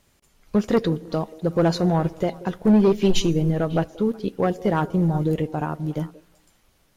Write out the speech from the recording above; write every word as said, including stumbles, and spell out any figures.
Oltretutto, dopo la sua morte, alcuni edifici vennero abbattuti o alterati in modo irreparabile.